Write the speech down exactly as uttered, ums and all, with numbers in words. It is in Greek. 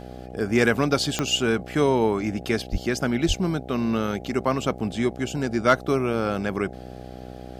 διερευνώντας ίσως πιο ειδικές πτυχές. Θα μιλήσουμε με τον κύριο Πάνο Σαπουτζή, ο οποίος είναι διδάκτορ νευροεπιστημονικών